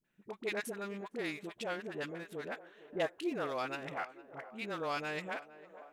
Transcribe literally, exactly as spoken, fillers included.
o quiere hacer lo mismo que hizo Chávez allá en Venezuela, y aquí no lo van a dejar, aquí no lo van a dejar.